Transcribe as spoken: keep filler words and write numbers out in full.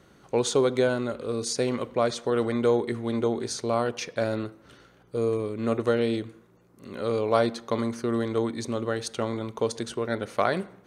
Also again, uh, same applies for the window. If window is large and uh, not very uh, light coming through the window is not very strong, then caustics will render fine.